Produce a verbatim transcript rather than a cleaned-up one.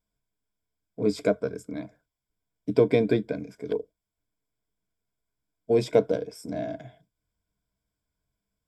美味しかったですね。伊藤健と行ったんですけど、美味しかったですね。